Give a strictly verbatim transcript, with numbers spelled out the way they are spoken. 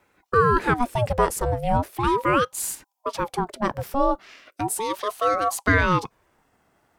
Have a think about some of your favourites, which I've talked about before, and see if you feel inspired.